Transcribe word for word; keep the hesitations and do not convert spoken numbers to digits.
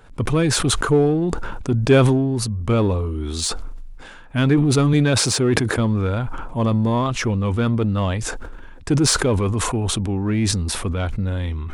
The place was called the Devil's Bellows, and it was only necessary to come there on a March or November night to discover the forcible reasons for that name.